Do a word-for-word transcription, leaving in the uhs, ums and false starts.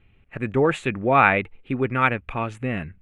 Had the door stood wide, he would not have paused then.